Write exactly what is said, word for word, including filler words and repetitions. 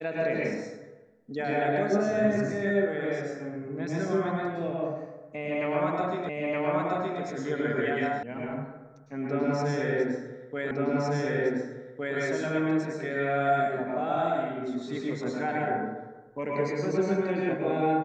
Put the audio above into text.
era tres. Ya, la cosa es que, pues, en este momento, eh, Nobumoto, eh, Nobumoto tiene que salir de viaje, ¿ya? Entonces, pues, entonces, pues, solamente se queda el papá y sus hijos a cargo. Porque supuestamente el papá